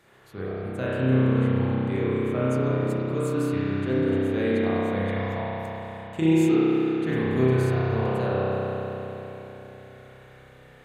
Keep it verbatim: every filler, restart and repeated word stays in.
所以我在听这歌的时候，别有一番滋味，而且歌词写的真的是非常非常好。听一次这首歌就想到了在